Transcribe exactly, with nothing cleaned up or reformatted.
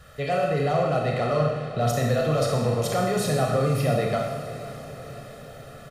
Llegada de la ola de calor, las temperaturas con pocos cambios en la provincia de Cádiz.